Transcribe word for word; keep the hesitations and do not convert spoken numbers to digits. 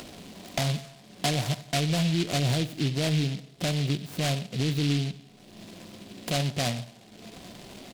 Al-Mahdi Al-Haj Ibrahim Tanjid San Rizalin Kantang.